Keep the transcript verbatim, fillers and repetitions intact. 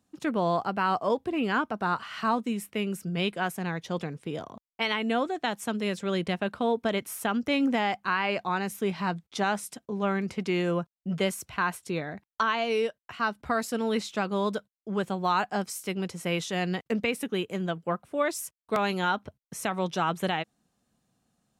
comfortable about opening up about how these things make us and our children feel. And I know that that's something that's really difficult, but it's something that I honestly have just learned to do this past year. I have personally struggled with a lot of stigmatization and basically in the workforce growing up, several jobs that I